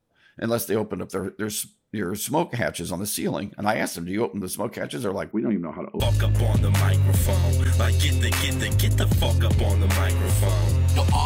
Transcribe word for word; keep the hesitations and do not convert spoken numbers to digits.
unless they open up their, their, your smoke hatches on the ceiling. And I asked them, do you open the smoke hatches? They're like, we don't even know how to open. Fuck up on the microphone. Like, get the, get the, get the fuck up on the microphone.